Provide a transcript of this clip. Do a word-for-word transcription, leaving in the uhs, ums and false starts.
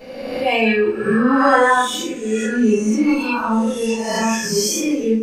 对，如果要去旅行的地方，或者是比较熟悉的地方。